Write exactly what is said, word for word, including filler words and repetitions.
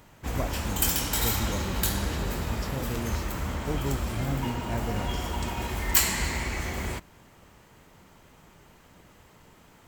question what he was until there was overwhelming evidence